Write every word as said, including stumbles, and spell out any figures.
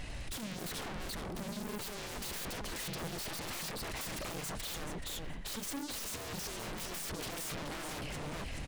She seems to